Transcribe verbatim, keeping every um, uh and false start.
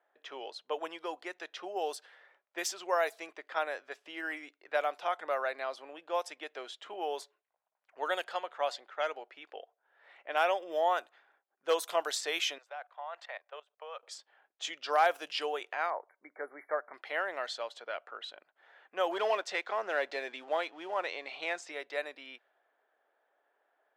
tools. But when you go get the tools, this is where I think the kind of the theory that I'm talking about right now is when we go out to get those tools, we're going to come across incredible people. And I don't want those conversations, that content, those books to drive the joy out because we start comparing ourselves to that person. No, we don't want to take on their identity. We want to enhance the identity